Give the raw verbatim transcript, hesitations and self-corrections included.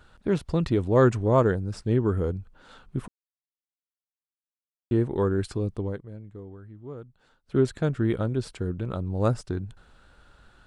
There is plenty of large water in this neighborhood. Before he gave orders to let the white man go where he would, through his country undisturbed and unmolested.